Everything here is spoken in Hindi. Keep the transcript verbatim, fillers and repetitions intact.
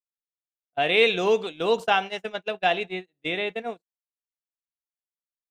अरे लोग लोग सामने से मतलब गाली दे दे रहे थे ना।